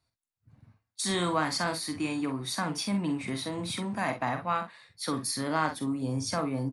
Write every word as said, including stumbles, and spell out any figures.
至晚上十点，有上千名学生胸戴白花，手持蜡烛沿校园